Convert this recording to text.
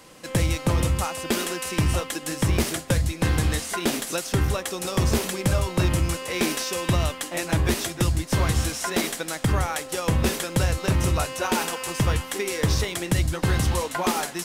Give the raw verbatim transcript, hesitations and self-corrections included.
They ignore the possibilities of the disease infecting them in their seeds. Let's reflect on those whom we know living with AIDS. Show love, and I bet you they'll be twice as safe. And I cry, yo, live and let live till I die. Help us fight fear, shame and ignorance worldwide. This